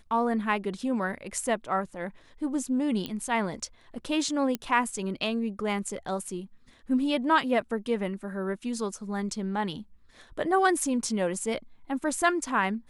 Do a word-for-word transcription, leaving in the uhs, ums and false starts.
all in high good humor, except Arthur, who was moody and silent, occasionally casting an angry glance at Elsie, whom he had not yet forgiven for her refusal to lend him money. But no one seemed to notice it, and for some time